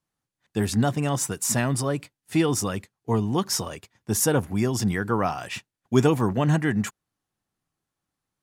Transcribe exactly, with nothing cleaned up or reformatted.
There's nothing else that sounds like, feels like, or looks like the set of wheels in your garage. With over one hundred twenty